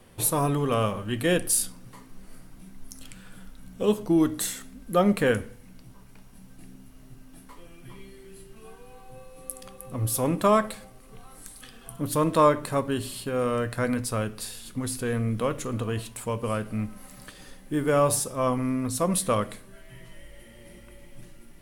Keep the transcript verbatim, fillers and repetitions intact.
Salula, wie geht's? Auch gut, danke. Am Sonntag? Am Sonntag habe ich äh, keine Zeit. Ich muss den Deutschunterricht vorbereiten. Wie wär's am Samstag?